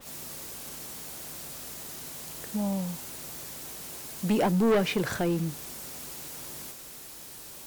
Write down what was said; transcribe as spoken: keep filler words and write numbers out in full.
כמו ביעבוע של חיים.